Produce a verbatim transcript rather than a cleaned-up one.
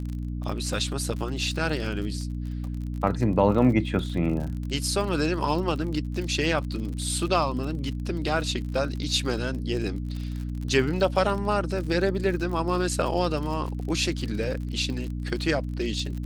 Abi saçma sapan işler yani biz. Kardeşim dalga mı geçiyorsun ya? Hiç sonra dedim almadım gittim şey yaptım. Su da almadım gittim gerçekten içmeden yedim. Cebimde param vardı verebilirdim ama mesela o adama o şekilde işini kötü yaptığı için